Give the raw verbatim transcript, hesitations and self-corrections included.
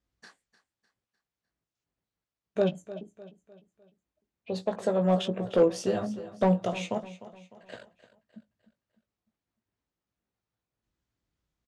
Bah, j'espère que ça va marcher pour toi aussi, hein, dans ta chambre.